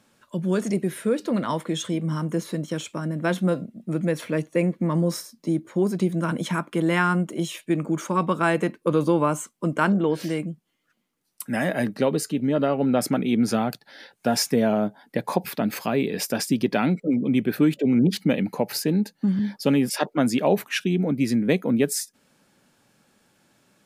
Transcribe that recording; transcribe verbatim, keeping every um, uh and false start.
Obwohl Sie die Befürchtungen aufgeschrieben haben, das finde ich ja spannend. Weißt du, man würde mir jetzt vielleicht denken, man muss die positiven Sachen, ich habe gelernt, ich bin gut vorbereitet oder sowas und dann loslegen. Nein, ich glaube, es geht mehr darum, dass man eben sagt, dass der, der Kopf dann frei ist, dass die Gedanken und die Befürchtungen nicht mehr im Kopf sind, mhm. sondern jetzt hat man sie aufgeschrieben und die sind weg und jetzt